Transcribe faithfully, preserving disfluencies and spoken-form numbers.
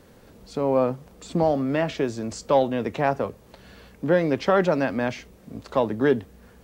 So a small mesh is installed near the cathode. Varying the charge on that mesh, it's called a grid,